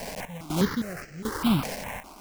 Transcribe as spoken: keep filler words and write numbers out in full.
making us rethink